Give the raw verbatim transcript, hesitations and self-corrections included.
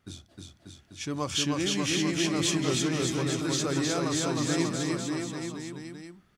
שמכשירים אישיים מן הסוג הזה יכולים לסייע לשורדים